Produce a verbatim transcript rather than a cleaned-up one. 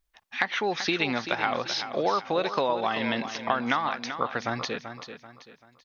Actual seating of the House or political alignments are not represented.